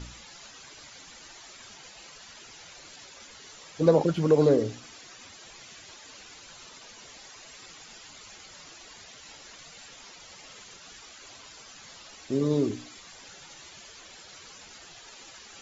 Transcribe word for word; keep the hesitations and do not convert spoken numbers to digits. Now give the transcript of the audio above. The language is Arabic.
كنا بنخش في الاغنيه. امم